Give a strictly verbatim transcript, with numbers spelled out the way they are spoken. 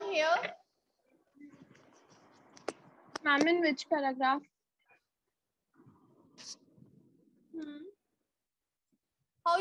here? Ma'am, in which paragraph? Hmm.